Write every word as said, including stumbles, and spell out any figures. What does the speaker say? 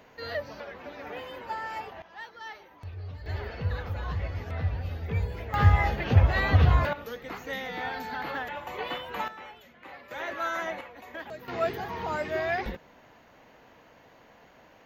Look at Sam. Bye bye. Towards us, Carter.